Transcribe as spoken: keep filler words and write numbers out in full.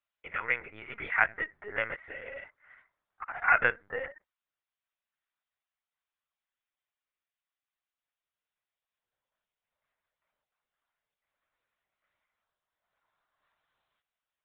الدوري الانجليزي بيحدد ليميتس عدد